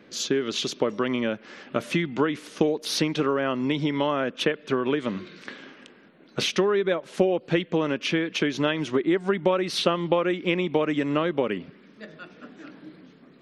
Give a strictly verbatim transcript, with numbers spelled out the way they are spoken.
service just by bringing a, a few brief thoughts centered around Nehemiah chapter eleven. A story about four people in a church whose names were everybody, somebody, anybody, and nobody.